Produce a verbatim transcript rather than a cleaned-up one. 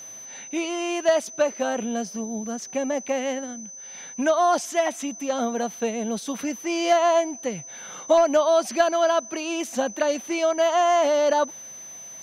y despejar las dudas que me quedan. No sé si te abracé lo suficiente o nos ganó la prisa traicionera.